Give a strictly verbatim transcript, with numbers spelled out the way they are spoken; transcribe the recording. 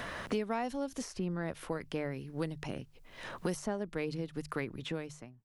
The arrival of the steamer at Fort Garry, Winnipeg, was celebrated with great rejoicing.